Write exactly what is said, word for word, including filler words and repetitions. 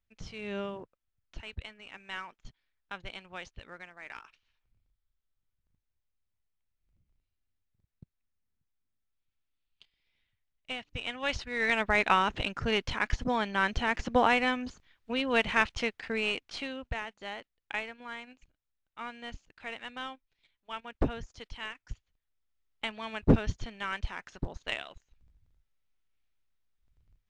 to type in the amount of the invoice that we're going to write off. If the invoice we were going to write off included taxable and non-taxable items, we would have to create two bad debt item lines on this credit memo. One would post to tax and one would post to non-taxable sales.